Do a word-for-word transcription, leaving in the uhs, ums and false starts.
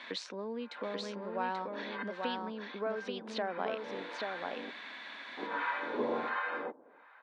slowly twirling slowly while twirling in the faintly rosy starlight. starlight.